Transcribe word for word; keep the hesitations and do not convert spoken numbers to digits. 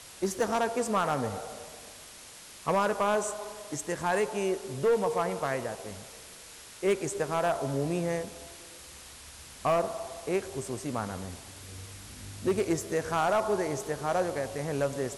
इस्तिखारा किस माना में है? हमारे पास इस्तिखारे की दो मफाहिम पाए जाते हैं, एक इस्तिखारा उमूमी है और एक खुसूसी माना में है। देखिए इस्तिखारा खुद इस्तिखारा जो कहते हैं, लफ्ज़